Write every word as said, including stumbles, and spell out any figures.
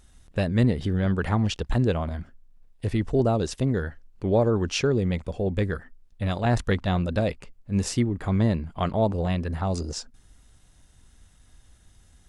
That minute he remembered how much depended on him. If he pulled out his finger, the water would surely make the hole bigger, and at last break down the dike, and the sea would come in on all the land and houses.